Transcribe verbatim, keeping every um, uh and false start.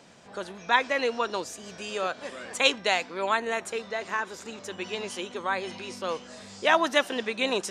Because back then it wasn't no C D or right. tape deck. Rewinding that tape deck half asleep to the beginning so he could write his beat. So yeah, I was there from the beginning.